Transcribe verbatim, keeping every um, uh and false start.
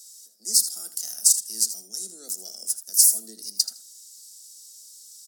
This podcast is a labor of love that's funded entirely